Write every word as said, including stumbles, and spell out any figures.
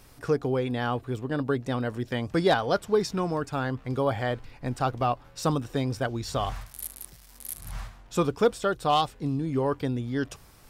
click away now because we're going to break down everything. But yeah, let's waste no more time and go ahead and talk about some of the things that we saw. So the clip starts off in New York in the year